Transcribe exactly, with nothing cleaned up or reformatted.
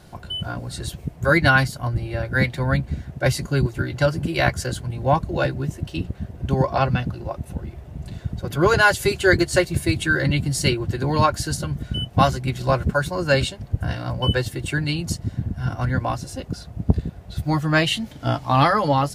uh, which is very nice on the uh, Grand Touring. Basically, with your Intelligent Key Access, when you walk away with the key, the door will automatically lock for you. So it's a really nice feature, a good safety feature, and you can see with the door lock system, Mazda gives you a lot of personalization uh, on what best fits your needs uh, on your Mazda six. So for more information uh, on our own Mazda,